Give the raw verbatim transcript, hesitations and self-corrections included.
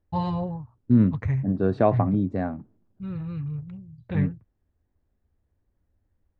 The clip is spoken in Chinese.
哦嗯，，OK，选择消防嗯役这样。嗯嗯嗯嗯，对，嗯